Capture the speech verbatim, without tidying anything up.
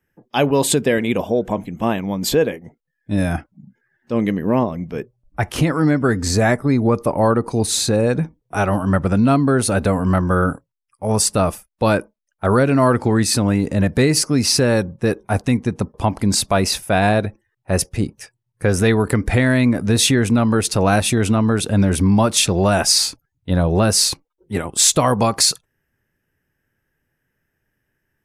I will sit there and eat a whole pumpkin pie in one sitting. Yeah. Don't get me wrong, but... I can't remember exactly what the article said. I don't remember the numbers. I don't remember all the stuff. But I read an article recently, and it basically said that I think that the pumpkin spice fad has peaked. Because they were comparing this year's numbers to last year's numbers, and there's much less, you know, less, you know, Starbucks